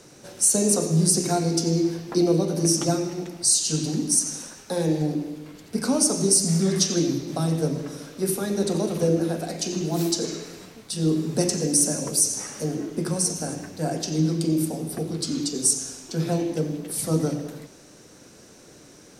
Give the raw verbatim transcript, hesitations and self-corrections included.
sense of musicality in a lot of these young students. And because of this nurturing by them, you find that a lot of them have actually wanted to better themselves. And because of that, they're actually looking for vocal teachers to help them further